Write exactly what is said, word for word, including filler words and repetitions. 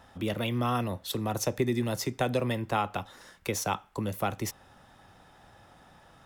birra in mano, sul marciapiede di una città addormentata che sa come farti